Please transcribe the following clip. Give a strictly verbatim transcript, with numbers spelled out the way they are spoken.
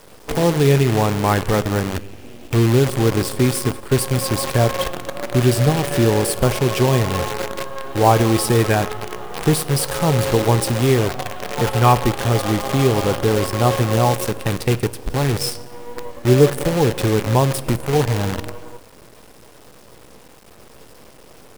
Hardly anyone, my brethren, who lives where this feast of Christmas is kept, who does not feel a special joy in it. Why do we say that Christmas comes but once a year, if not because we feel that there is nothing else that can take its place? We look forward to it months beforehand.